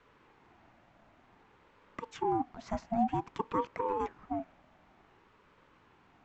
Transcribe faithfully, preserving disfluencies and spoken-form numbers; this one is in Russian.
Почему у сосны ветки только наверху?